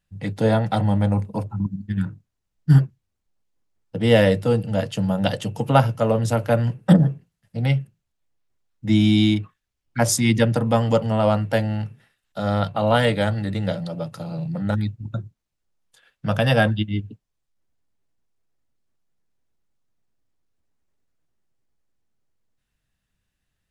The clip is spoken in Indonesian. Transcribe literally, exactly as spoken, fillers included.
Itu yang armamen ur- utamanya. Tapi ya itu nggak cuma nggak cukup lah kalau misalkan ini dikasih jam terbang buat ngelawan tank eh, alay kan, jadi nggak nggak bakal menang itu kan. Makanya kan di